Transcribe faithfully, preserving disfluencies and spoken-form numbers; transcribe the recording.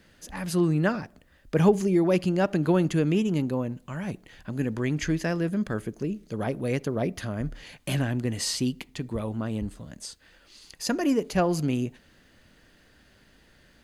It's absolutely not. But hopefully you're waking up and going to a meeting and going, all right, I'm going to bring truth I live in perfectly, the right way at the right time, and I'm going to seek to grow my influence. Somebody that tells me,